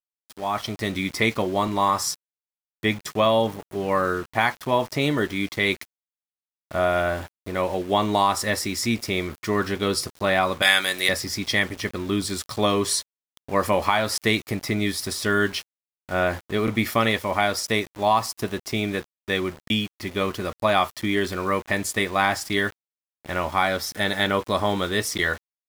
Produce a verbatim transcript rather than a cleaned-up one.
Washington, do you take a one-loss Big twelve or Pac twelve team, or do you take, uh, you know, a one-loss S E C team? If Georgia goes to play Alabama in the S E C championship and loses close, or if Ohio State continues to surge, uh, it would be funny if Ohio State lost to the team that they would beat to go to the playoff two years in a row. Penn State last year, and Ohio and, and Oklahoma this year.